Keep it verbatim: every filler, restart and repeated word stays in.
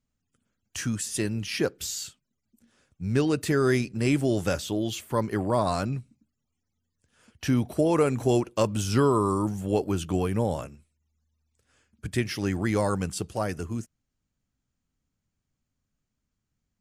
to send ships, military naval vessels from Iran to quote-unquote observe what was going on, potentially rearm and supply the Houthis.